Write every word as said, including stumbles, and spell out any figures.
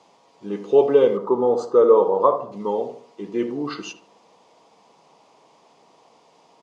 Les problèmes commencent alors rapidement et débouchent sur